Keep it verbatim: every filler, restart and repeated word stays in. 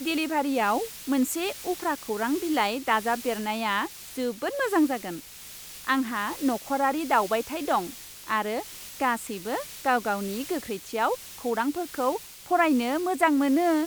देलिभारियाव मोनसे उफ्रा खौरां बिलाइ दाजाबदेरनाया जोबोद मोजां जागोन! आंहा नखरारि दावबायथाय दं, आरो गासैबो गाव गावनि गोख्रैथियाव खौरांफोरखौ फरायनो मोजां मोनो।